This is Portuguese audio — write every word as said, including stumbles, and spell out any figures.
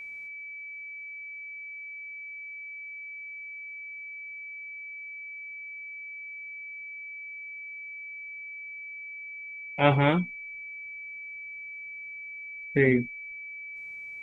Aham, sei.